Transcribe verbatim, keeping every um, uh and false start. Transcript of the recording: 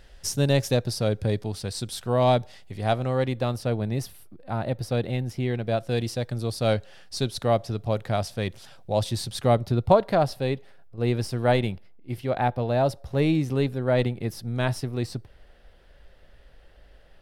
It's the next episode, people. So subscribe if you haven't already done so. When this uh, episode ends here in about thirty seconds or so, subscribe to the podcast feed. Whilst you're subscribing to the podcast feed, leave us a rating. If your app allows, please leave the rating. It's massively supportive.